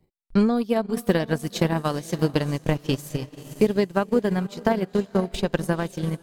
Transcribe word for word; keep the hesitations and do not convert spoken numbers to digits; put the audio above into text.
Но я быстро разочаровалась в выбранной профессии. Первые два года нам читали только общеобразовательный